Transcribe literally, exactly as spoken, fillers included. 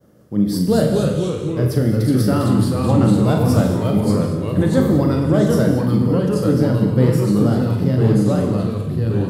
When you split, that's hearing two sounds, one on the left side of the keyboard, and a different one on the right side of the keyboard. For example, bass on the left, piano on the right.